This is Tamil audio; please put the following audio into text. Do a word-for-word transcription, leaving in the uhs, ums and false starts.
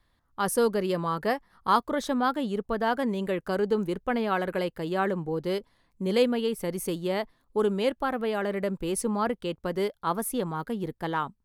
அசௌகரியமாக, ஆக்ரோஷமாக இருப்பதாக நீங்கள் கருதும் விற்பனையாளர்களைக் கையாளும்போது, நிலைமையை சரிசெய்ய ஒரு மேற்பார்வையாளரிடம் பேசுமாறு கேட்பது அவசியமாக இருக்கலாம்.